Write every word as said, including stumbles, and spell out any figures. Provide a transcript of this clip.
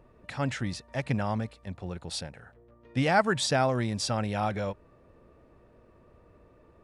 country's economic and political center. The average salary in Santiago